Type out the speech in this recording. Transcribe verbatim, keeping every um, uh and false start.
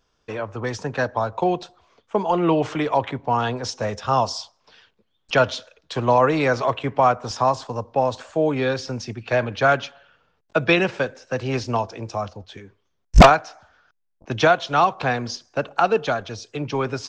of the Western Cape High Court from unlawfully occupying a state house. Judge Tulari has occupied this house for the past four years since he became a judge, a benefit that he is not entitled to. But the judge now claims that other judges enjoy the